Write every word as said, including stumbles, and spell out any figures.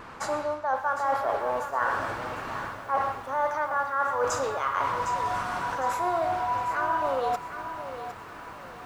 轻轻地放在水面上，他你可以看到它浮起来。可是当你